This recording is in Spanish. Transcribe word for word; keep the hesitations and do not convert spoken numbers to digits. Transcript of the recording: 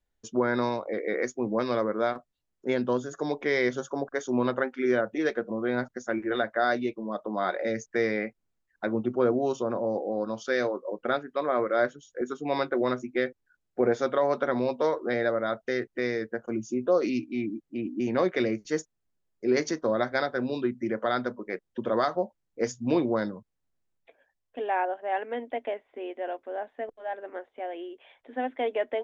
es bueno, eh, es muy bueno, la verdad. Y entonces como que eso es como que suma una tranquilidad a ti de que tú no tengas que salir a la calle como a tomar este algún tipo de bus o, no- o, o no sé, o, o tránsito, no, la verdad, eso es, eso es sumamente bueno, así que por eso el trabajo terremoto, eh, la verdad te, te, te felicito y, y, y, y no, y que le eches, le eches todas las ganas del mundo y tire para adelante porque tu trabajo es muy bueno. Claro, realmente que sí, te lo puedo asegurar demasiado. Y tú sabes que yo tengo